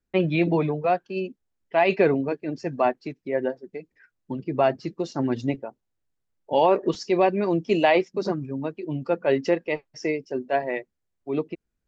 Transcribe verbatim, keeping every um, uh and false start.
मैं ये बोलूंगा कि ट्राई करूंगा कि उनसे बातचीत किया जा सके, उनकी बातचीत को समझने का। और उसके बाद मैं उनकी लाइफ को समझूंगा कि उनका कल्चर कैसे चलता है, वो लोग